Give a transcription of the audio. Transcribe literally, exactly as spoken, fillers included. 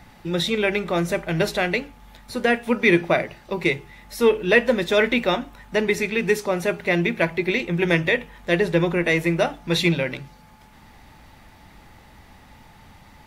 machine learning concept understanding. So that would be required. Okay, so let the maturity come, then basically this concept can be practically implemented, that is democratizing the machine learning.